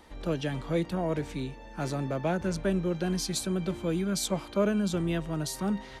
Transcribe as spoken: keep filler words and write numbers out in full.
تا جنگ‌های تعارفی از آن به بعد از بین بردن سیستم دفاعی و ساختار نظامی افغانستان